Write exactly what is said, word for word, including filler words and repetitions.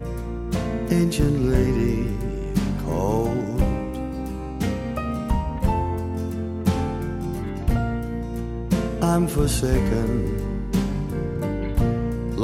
Ancient lady called, I'm forsaken,